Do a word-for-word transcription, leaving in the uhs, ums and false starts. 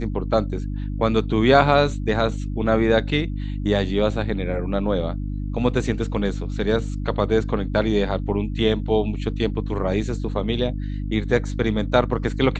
importantes. Cuando tú viajas, dejas una vida aquí y allí vas a generar una nueva. ¿Cómo te sientes con eso? ¿Serías capaz de desconectar y dejar por un tiempo, mucho tiempo, tus raíces, tu familia, irte a experimentar? Porque es que lo